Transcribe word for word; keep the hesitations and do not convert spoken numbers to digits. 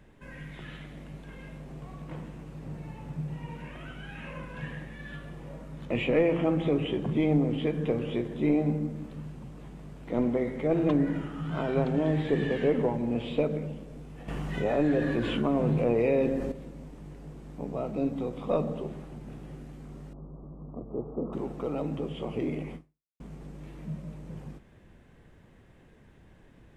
إشعياء خمسة وستين وستة وستين كان بيتكلم على الناس اللي رجعوا من السبي، لألا تسمعوا الآيات وبعدين تتخطوا وتفتكروا الكلام ده صحيح.